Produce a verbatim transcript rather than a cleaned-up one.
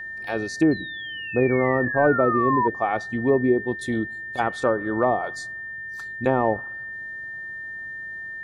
as a student. Later on, probably by the end of the class, you will be able to tap start your rods. Now,